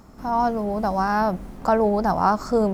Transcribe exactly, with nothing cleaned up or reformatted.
พ่อรู้แต่ว่าก็รู้แต่ว่าคือ